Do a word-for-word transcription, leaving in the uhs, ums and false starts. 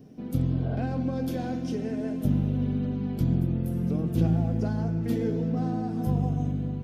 How much I care. Sometimes I feel my